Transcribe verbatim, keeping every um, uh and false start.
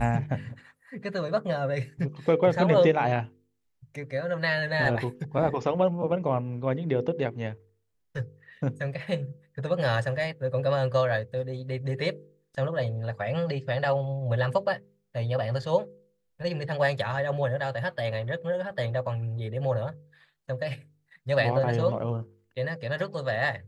À, Cái tôi bị bất ngờ về có, cuộc có, có sống niềm tin luôn. lại à? Kiểu kiểu năm na năm na Ờ, vậy. cuộc, có là cuộc sống vẫn vẫn còn có những điều tốt đẹp nhỉ. Xong cái tôi bất ngờ, xong cái tôi cũng cảm ơn cô rồi tôi đi đi đi tiếp. Xong lúc này là khoảng đi khoảng đâu mười lăm phút á, thì nhỏ bạn tôi xuống, nói chung đi tham quan chợ thôi, đâu mua nữa đâu, tại hết tiền rồi, rất rất hết tiền đâu còn gì để mua nữa. Xong cái nhỏ bạn Bó tôi nó tay ông xuống, nội ơi. kiểu nó kiểu nó rước tôi về á.